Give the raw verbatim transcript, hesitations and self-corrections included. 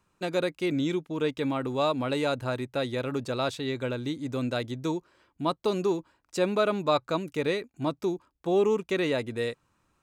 ನಗರಕ್ಕೆ ನೀರು ಪೂರೈಕೆ ಮಾಡುವ ಮಳೆಯಾಧಾರಿತ ಎರಡು ಜಲಾಶಯಗಳಲ್ಲಿ ಇದೊಂದಾಗಿದ್ದು, ಮತ್ತೊಂದು ಚೆಂಬರಂಬಾಕ್ಕಂ ಕೆರೆ ಮತ್ತು ಪೋರೂರ್ ಕೆರೆಯಾಗಿದೆ.